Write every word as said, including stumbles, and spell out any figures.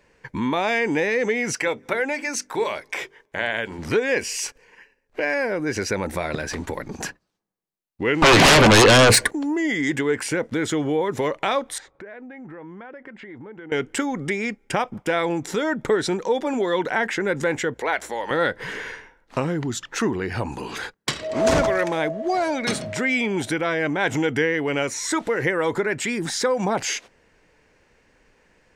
My name is Copernicus Quark, and this, well, this is someone far less important. When the Academy asked me to accept this award for outstanding dramatic achievement in a two D, top-down, third-person, open-world action-adventure platformer, I was truly humbled. Never in my wildest dreams did I imagine a day when a superhero could achieve so much.